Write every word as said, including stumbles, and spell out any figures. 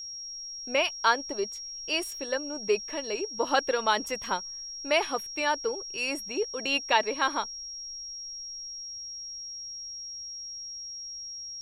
ਮੈਂ ਅੰਤ ਵਿੱਚ ਇਸ ਫ਼ਿਲਮ ਨੂੰ ਦੇਖਣ ਲਈ ਬਹੁਤ ਰੋਮਾਂਚਿਤ ਹਾਂ! ਮੈਂ ਹਫ਼ਤਿਆਂ ਤੋਂ ਇਸ ਦੀ ਉਡੀਕ ਕਰ ਰਿਹਾ ਹਾਂ।